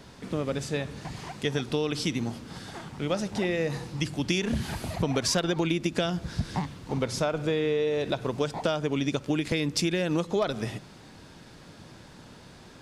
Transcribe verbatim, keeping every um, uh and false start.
Esto me parece que es del todo legítimo. Lo que pasa es que discutir, conversar de política, conversar de las propuestas de políticas públicas en Chile no es cobarde.